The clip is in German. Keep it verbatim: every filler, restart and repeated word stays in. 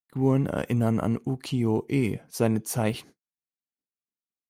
Figuren erinnern an Ukiyo-e, seine Zeichen.